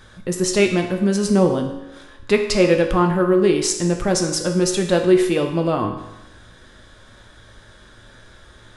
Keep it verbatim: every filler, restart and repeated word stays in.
is the statement of Missus Nolan, dictated upon her release in the presence of Mister Dudley Field Malone.